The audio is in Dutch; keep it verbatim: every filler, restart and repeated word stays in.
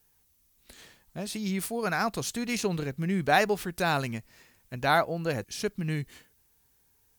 He, zie je hiervoor een aantal studies onder het menu Bijbelvertalingen en daaronder het submenu